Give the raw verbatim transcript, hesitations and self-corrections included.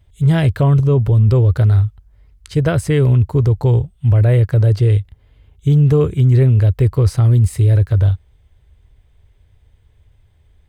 ᱤᱧᱟᱹᱜ ᱮᱠᱟᱣᱩᱱᱴ ᱫᱚ ᱵᱚᱱᱫᱚ ᱟᱠᱟᱱᱟ ᱪᱮᱫᱟᱜ ᱥᱮ ᱩᱱᱠᱩ ᱫᱚᱠᱚ ᱵᱟᱰᱟᱭ ᱟᱠᱟᱫᱟ ᱡᱮ ᱤᱧ ᱫᱚ ᱤᱧᱨᱮᱱ ᱜᱟᱛᱮ ᱠᱚ ᱥᱟᱣᱤᱧ ᱥᱮᱭᱟᱨ ᱟᱠᱟᱫᱟ ᱾